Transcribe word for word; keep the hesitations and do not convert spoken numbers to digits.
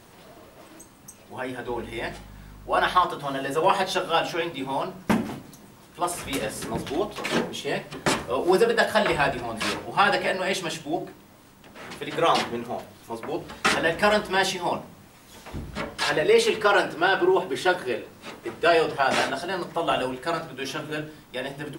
وهي هدول هيك، وانا حاطط هون اذا واحد شغال شو عندي هون؟ بلس في اس، مضبوط؟ مش هيك؟ واذا بدك خلي هذه هون زيرو، وهذا كانه ايش مشبوك؟ في الجراوند من هون، مضبوط؟ هلا الكرنت ماشي هون. هلا ليش الكرنت ما بروح بشغل الدايود هذا؟ هلا خلينا نطلع لو الكرنت بده يشغل، يعني انت